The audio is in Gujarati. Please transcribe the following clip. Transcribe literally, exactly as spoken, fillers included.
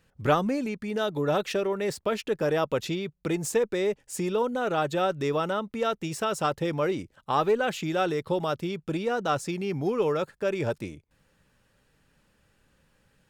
બ્રાહ્મી લિપિના ગૂઢાક્ષરોને સ્પષ્ટ કર્યા પછી, પ્રિન્સેપે સીલોનના રાજા દેવાનામ્પિયા તિસા સાથે મળી આવેલા શિલાલેખોમાંથી પ્રિયાદાસીની મૂળ ઓળખ કરી હતી.